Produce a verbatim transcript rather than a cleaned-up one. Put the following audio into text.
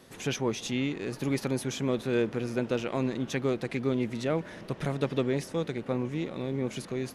w przeszłości. Z drugiej strony słyszymy od prezydenta, że on niczego takiego nie widział. To prawdopodobieństwo, tak jak pan mówi, ono mimo wszystko jest